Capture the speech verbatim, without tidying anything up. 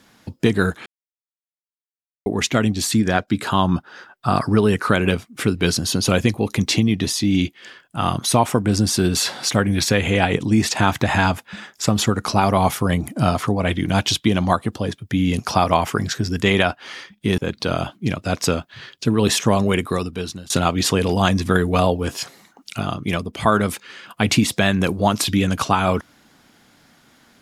bigger. But we're starting to see that become uh, really accretive for the business. And so I think we'll continue to see um, software businesses starting to say, hey, I at least have to have some sort of cloud offering uh, for what I do, not just be in a marketplace, but be in cloud offerings, because the data is that, uh, you know, that's a, it's a really strong way to grow the business. And obviously it aligns very well with, um, you know, the part of I T spend that wants to be in the cloud.